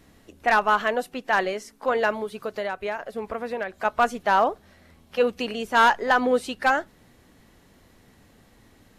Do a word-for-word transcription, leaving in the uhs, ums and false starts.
trabaja en hospitales con la musicoterapia, es un profesional capacitado que utiliza la música